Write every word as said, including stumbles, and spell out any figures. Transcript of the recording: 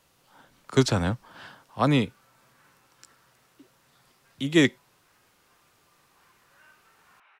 그렇지 않아요? 아니 이게